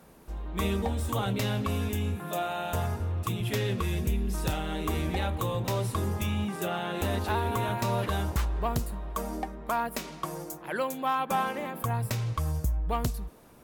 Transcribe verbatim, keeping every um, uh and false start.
Me bonsoir mi amiliva, tinche me nimsa, ye mi akobo subiza, ye chemi akoda. Bantu, party, alomba bane frasi. Bantu,